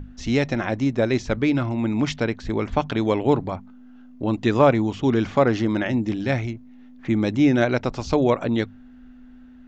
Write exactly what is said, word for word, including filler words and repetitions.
سيات عديدة ليس بينهم من مشترك سوى الفقر والغربة وانتظار وصول الفرج من عند الله في مدينة لا تتصور أن يكون